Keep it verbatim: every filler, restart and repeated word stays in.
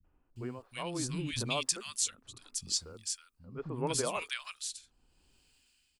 We must we always, always meet in odd circumstances, he said. He said. And this was one, this of, the is one of the oddest.